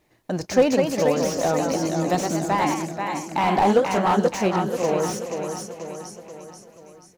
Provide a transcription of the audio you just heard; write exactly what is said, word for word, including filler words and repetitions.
on the trading floors um, in an investment bank, and I looked around the trading floors.